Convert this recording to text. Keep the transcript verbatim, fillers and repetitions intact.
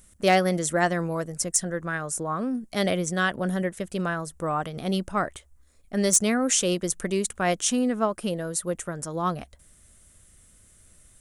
The island is rather more than six hundred miles long, and it is not one hundred fifty miles broad in any part, and this narrow shape is produced by a chain of volcanoes which runs along it.